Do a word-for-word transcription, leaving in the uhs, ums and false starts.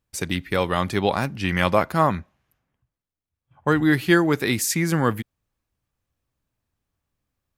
at E P L roundtable at gmail dot com. All right, we are here with a season review